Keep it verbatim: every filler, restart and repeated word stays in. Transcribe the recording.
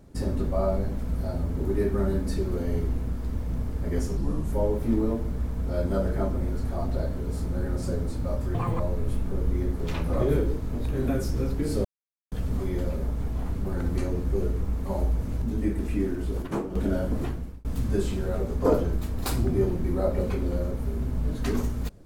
attempt to buy, um, but we did run into a, I guess, a room fall, if you will. Uh, another company has contacted us, and they're going to save us about three hundred dollars per vehicle. Oh, good. That's good. That's, that's good. So we, uh, we're going to be able to put all the new computers that we're looking at this year out of the budget. We'll be able to be wrapped up into that. That's good.